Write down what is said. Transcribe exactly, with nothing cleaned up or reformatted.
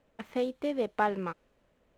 Aceite de palma.